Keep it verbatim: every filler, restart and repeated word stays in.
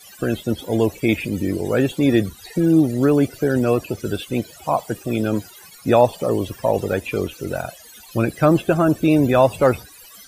for instance, a location bugle. I just needed two really clear notes with a distinct pop between them. The All-Star was the call that I chose for that. When it comes to hunting, the All-Star's